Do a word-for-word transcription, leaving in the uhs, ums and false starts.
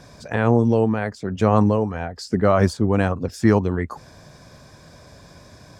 Alan Lomax or John Lomax, the guys who went out in the field and recorded